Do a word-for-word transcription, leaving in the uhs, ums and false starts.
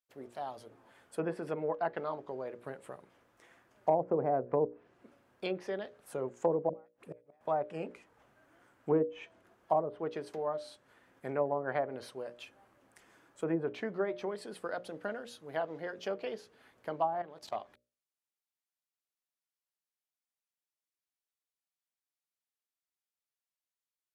three thousand. So this is a more economical way to print from. Also has both inks in it, so photo black and black ink, which auto switches for us and no longer having to switch. So these are two great choices for Epson printers. We have them here at Showcase. Come by and let's talk.